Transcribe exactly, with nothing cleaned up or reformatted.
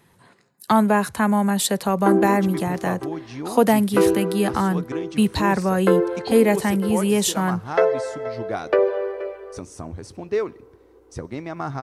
آن وقت تمامش شتابان برمیگردد. خودانگیختگی آن، بی‌پروایی، حیرت انگیزیشان.